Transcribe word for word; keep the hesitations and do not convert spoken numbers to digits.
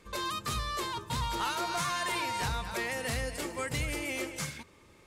हमारी जा पे रे झुपड़ी